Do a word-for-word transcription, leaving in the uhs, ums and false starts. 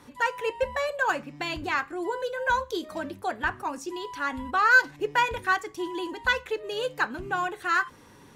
ใต้คลิปพี่แป้งหน่อยพี่แป้งอยากรู้ว่ามีน้องๆกี่คนที่กดรับของชิ้นนี้ทันบ้างพี่แป้งนะคะจะทิ้งลิงก์ไว้ใต้คลิปนี้กับน้องๆนะคะ